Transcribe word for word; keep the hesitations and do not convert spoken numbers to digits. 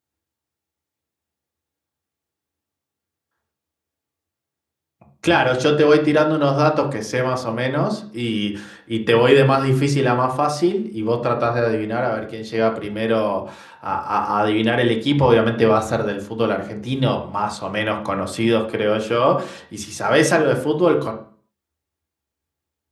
Claro, yo te voy tirando unos datos que sé más o menos y, y te voy de más difícil a más fácil y vos tratás de adivinar a ver quién llega primero a, a- a adivinar el equipo. Obviamente va a ser del fútbol argentino, más o menos conocidos creo yo. Y si sabés algo de fútbol, con-